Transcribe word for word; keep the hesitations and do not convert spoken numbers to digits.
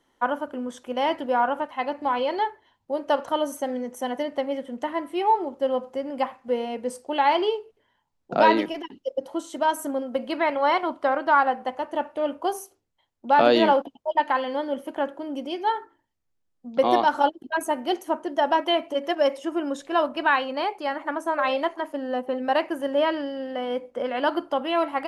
بيعرفك المشكلات وبيعرفك حاجات معينة، وانت بتخلص السن- السنتين التمهيدي وبتمتحن فيهم وبت- وبتنجح ب- بسكول عالي. وبعد ايوه. كده بت- بتخش بقى سمن- بتجيب عنوان وبتعرضه على الدكاترة بتوع القسم. وبعد كده ايوه. لو لك على العنوان والفكرة تكون جديدة، اه. بتبقى خلاص بقى سجلت، فبتبدأ بقى ت- تبقى تشوف المشكلة وتجيب عينات. يعني احنا مثلا عيناتنا في ال- في المراكز اللي هي ال- العلاج الطبيعي والحاجات